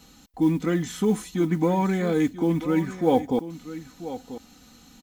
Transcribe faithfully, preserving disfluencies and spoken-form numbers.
contra il soffio di Borea e contra il fuoco.